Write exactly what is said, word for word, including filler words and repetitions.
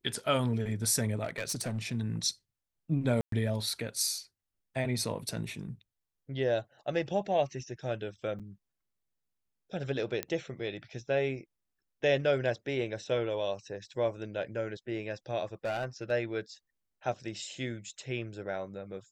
it's only the singer that gets attention and nobody else gets any sort of attention. Yeah, I mean, pop artists are kind of um, kind of a little bit different, really, because they they're known as being a solo artist rather than like known as being as part of a band. So they would have these huge teams around them of